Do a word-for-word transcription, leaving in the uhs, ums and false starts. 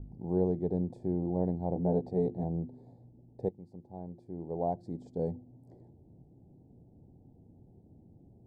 really get into learning how to meditate and taking some time to relax each day.